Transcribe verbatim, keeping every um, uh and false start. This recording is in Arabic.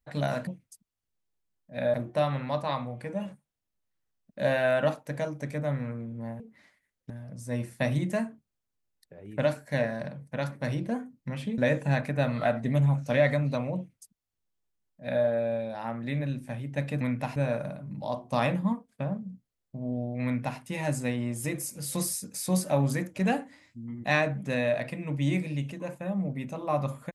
أكلة أكلت آه، أكلتها من مطعم وكده. آه، رحت أكلت كده من آه، زي فاهيتا. بعيد. فراخ آه، فراخ فاهيتا ماشي، لقيتها كده مقدمينها بطريقة جامدة موت. آه، عاملين الفاهيتا كده من تحت، مقطعينها فاهم، ومن تحتيها زي زيت صوص صوص أو زيت كده، مم. قاعد آه، أكنه بيغلي كده فاهم، وبيطلع دخان.